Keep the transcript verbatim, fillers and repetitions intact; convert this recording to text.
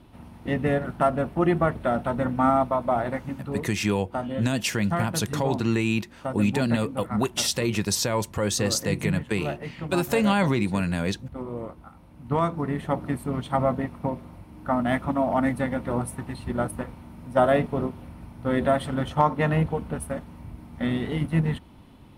Because you're nurturing perhaps a colder lead, or you don't know at which stage of the sales process they're going to be. But the thing I really want to know is,